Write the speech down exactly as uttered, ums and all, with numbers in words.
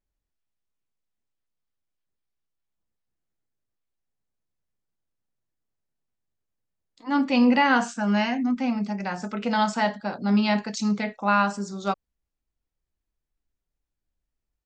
Não tem graça, né? Não tem muita graça, porque na nossa época, na minha época tinha interclasses, os jogos